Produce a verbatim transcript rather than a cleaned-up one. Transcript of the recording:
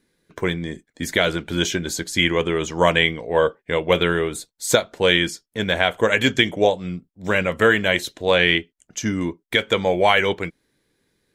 putting the, these guys in position to succeed, whether it was running or, you know, whether it was set plays in the half court. I did think Walton ran a very nice play to get them a wide open